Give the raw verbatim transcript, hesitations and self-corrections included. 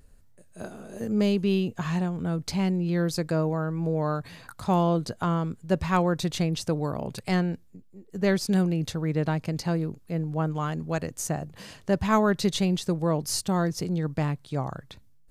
uh, maybe, I don't know, ten years ago or more, called um, The Power to Change the World. And there's no need to read it. I can tell you in one line what it said. The power to change the world starts in your backyard.